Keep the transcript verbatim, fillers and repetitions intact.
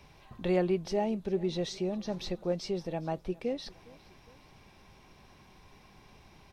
Realitzà improvisacions amb seqüències dramàtiques